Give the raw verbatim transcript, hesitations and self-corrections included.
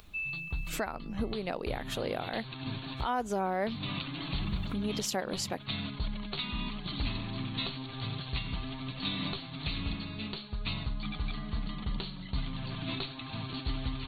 from who we know we actually are, odds are we need to start respecting.